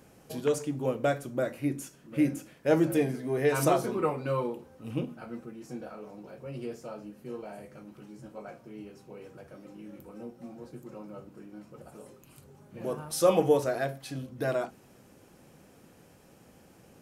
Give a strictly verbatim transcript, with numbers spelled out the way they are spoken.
You just keep going back to back, hits, right. hits, everything. You go hear. And most people don't know mm-hmm. I've been producing that long. Like when you hear stars, you feel like I've been producing for like three years, four years, like I'm in uni. But no, most people don't know I've been producing for that long. Yeah. But some of us are actually that are